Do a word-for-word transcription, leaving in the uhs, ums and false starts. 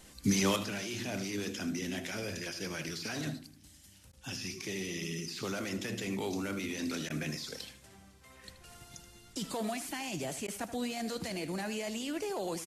Mi otra hija vive también acá desde hace varios años, así que solamente tengo una viviendo allá en Venezuela. ¿Y cómo está ella? ¿Sí está pudiendo tener una vida libre o